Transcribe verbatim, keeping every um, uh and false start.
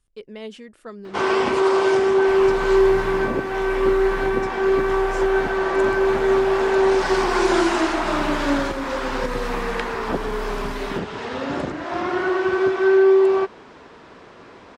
It measured from the